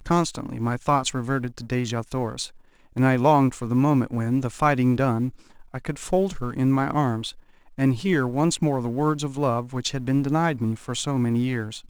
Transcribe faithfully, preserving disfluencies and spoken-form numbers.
Constantly my thoughts reverted to Dejah Thoris, and I longed for the moment when, the fighting done, I could fold her in my arms, and hear once more the words of love which had been denied me for so many years.